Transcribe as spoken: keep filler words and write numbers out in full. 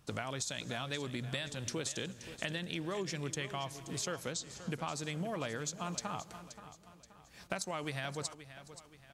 The valley sank down, they would be bent and twisted, and then erosion would take off the surface, depositing more layers on top. That's why we have what's